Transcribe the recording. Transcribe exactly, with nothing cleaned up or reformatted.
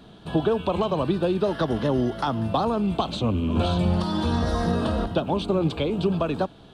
Pugueu parlar de la vida i del que vulgueu amb Alan Parsons. Demostra'ns que ets un veritable...